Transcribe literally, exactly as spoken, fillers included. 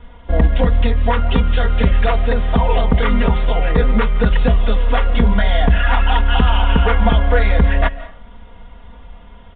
Twerk it, work it, jerk it, cause it's all up in your soul. It's Mister Chef, the suck you man. Ha ha ha, with my friends.